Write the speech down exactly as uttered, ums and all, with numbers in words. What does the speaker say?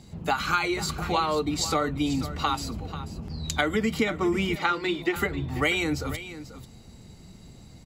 the highest quality sardines possible. I really can't believe how many different brands of